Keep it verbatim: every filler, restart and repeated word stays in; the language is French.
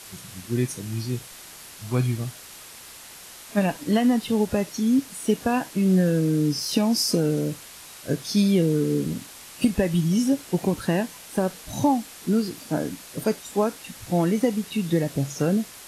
rigoler, s'amuser, on boit du vin. Voilà, la naturopathie, c'est pas une euh, science euh, qui euh, culpabilise, au contraire, ça prend nos, enfin, en fait, toi, tu prends les habitudes de la personne